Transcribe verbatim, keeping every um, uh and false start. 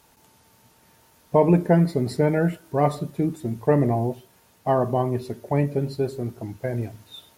Publicans and sinners, prostitutes and criminals are among his acquaintances and companions.